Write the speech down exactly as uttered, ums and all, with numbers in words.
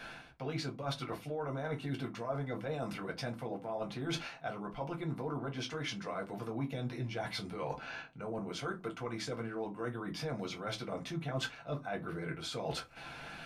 Police have busted a Florida man accused of driving a van through a tent full of volunteers at a Republican voter registration drive over the weekend in Jacksonville. No one was hurt, but twenty-seven-year-old Gregory Tim was arrested on two counts of aggravated assault.